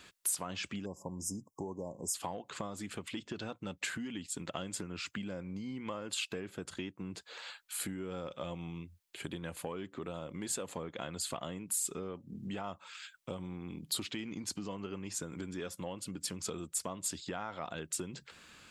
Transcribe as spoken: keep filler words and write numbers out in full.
zwei Spieler vom Siegburger S V quasi verpflichtet hat. Natürlich sind einzelne Spieler niemals stellvertretend für ähm, für den Erfolg oder Misserfolg eines Vereins äh, ja ähm, zu stehen, insbesondere nicht, wenn sie erst neunzehn beziehungsweise zwanzig Jahre alt sind.